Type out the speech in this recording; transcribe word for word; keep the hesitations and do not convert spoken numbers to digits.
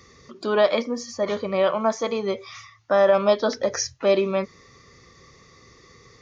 es necesario generar una serie de parámetros experimentales